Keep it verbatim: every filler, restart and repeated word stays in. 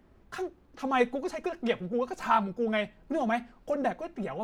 ข้างทำไมกูก็ใช้ก๋วยเตี๋ยวของกูก็ชามของกูไงนึกออกไหมคนแดกก๋วยเตี๋ยว